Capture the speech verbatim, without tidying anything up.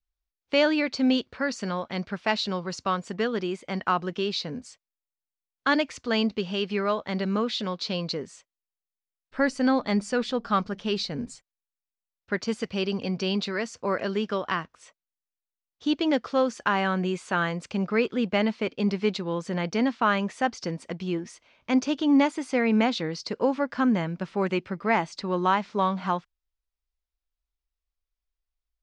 Failure to meet personal and professional responsibilities and obligations. Unexplained behavioral and emotional changes. Personal and social complications. Participating in dangerous or illegal acts. Keeping a close eye on these signs can greatly benefit individuals in identifying substance abuse and taking necessary measures to overcome them before they progress to a lifelong health